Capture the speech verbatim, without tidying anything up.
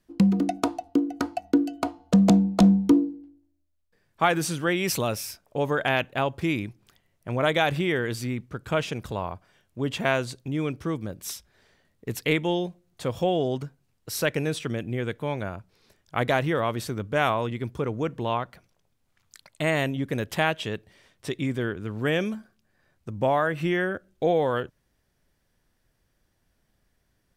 Hi, this is Ray Islas over at L P, and what I got here is the Percussion Claw, which has new improvements. It's able to hold a second instrument near the conga. I got here, obviously, the bell. You can put a wood block, and you can attach it to either the rim, the bar here, or